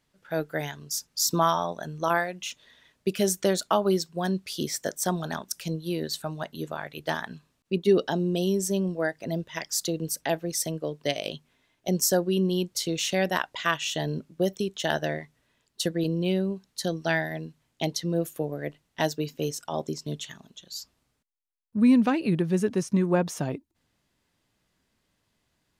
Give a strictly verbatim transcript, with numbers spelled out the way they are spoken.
programs, small and large, because there's always one piece that someone else can use from what you've already done. We do amazing work and impact students every single day, and so we need to share that passion with each other to renew, to learn, and to move forward as we face all these new challenges. We invite you to visit this new website,